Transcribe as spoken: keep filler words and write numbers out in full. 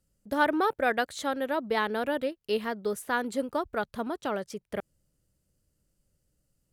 ଧର୍ମା ପ୍ରଡକ୍ସନର ବ୍ୟାନରରେ ଏହା ଦୋସାଂଝଙ୍କ ପ୍ରଥମ ଚଳଚ୍ଚିତ୍ର ।